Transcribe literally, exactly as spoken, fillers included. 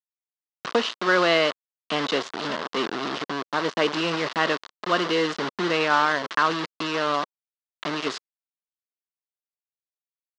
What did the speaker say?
push through it and just, you know, they, you have this idea in your head of what it is and who they are and how you feel, and you just